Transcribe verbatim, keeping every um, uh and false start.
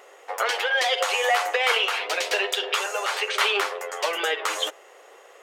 I'm drilling X D like Belly. When I started to drill, I was sixteen. All my beats